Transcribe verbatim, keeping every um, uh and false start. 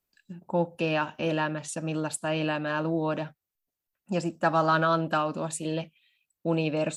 kokea elämässä, millaista elämää luoda. Ja sitten tavallaan antautua sille universumille